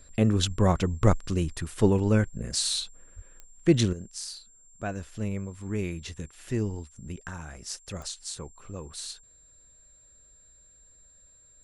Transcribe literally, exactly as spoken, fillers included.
and was brought abruptly to full alertness, vigilance, by the flame of rage that filled the eyes thrust so close.